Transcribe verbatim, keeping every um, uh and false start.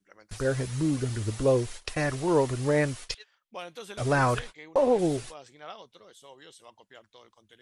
Bear had moved under the blow. Tad whirled and ran aloud. Oh!